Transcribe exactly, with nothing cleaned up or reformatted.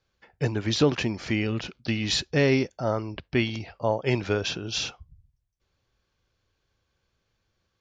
In the resulting field, these A and B are inverses.